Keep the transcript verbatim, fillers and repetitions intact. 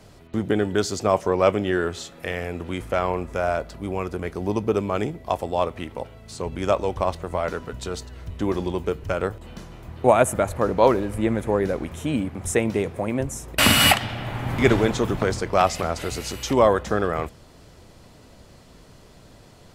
We've been in business now for eleven years, and we found that we wanted to make a little bit of money off a lot of people. So be that low-cost provider, but just do it a little bit better. Well, that's the best part about it, is the inventory that we keep, same-day appointments. You get a windshield replaced at Glassmasters, it's a two-hour turnaround.